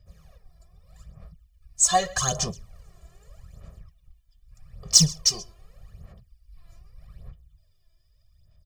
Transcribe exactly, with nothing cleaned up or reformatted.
살가죽, 집주.